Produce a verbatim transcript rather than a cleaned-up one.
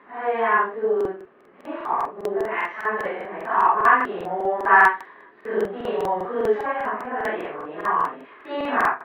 พยายามคือที่ขอดูเป็นแอคชั่นเลยได้ไหมจะออกมากี่โมงจะถึงกี่โมงคือช่วยทำให้มันละเอียดกว่านี้หน่อยที่แบบ